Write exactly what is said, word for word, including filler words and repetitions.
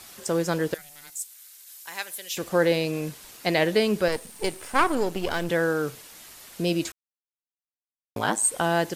It's always under thirty minutes. I haven't finished recording and editing, but it probably will be under maybe twenty less. Uh,